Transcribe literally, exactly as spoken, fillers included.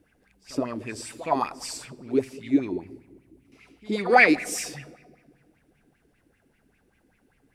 some of his thoughts with you. He writes,